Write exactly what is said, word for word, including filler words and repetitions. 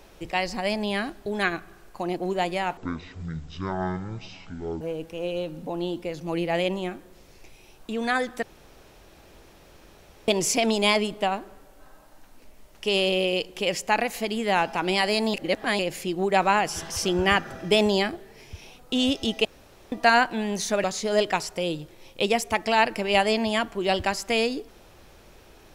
És a Dénia, una coneguda ja pels mitjans, de que bonic és morir a Dénia, i una altra, pensem inèdita, que està referida també a Dénia, que figura baix signat Dénia, i que comenta sobre la situació del castell. Ella està clar que ve a Dénia, puja al castell,